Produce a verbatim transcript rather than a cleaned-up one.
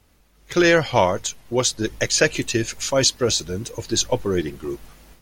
Clare Hart was the executive vice president of this operating group.